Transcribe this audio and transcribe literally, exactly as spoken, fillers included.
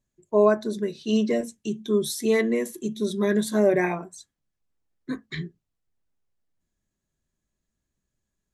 Soba tus mejillas y tus sienes y tus manos adorabas.